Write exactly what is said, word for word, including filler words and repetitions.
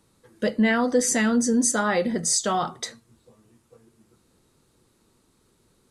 But now the sounds inside had stopped.